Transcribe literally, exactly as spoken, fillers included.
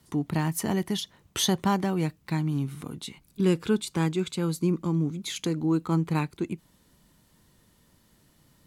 współpracy, ale też przepadał jak kamień w wodzie. Ilekroć Tadzio chciał z nim omówić szczegóły kontraktu i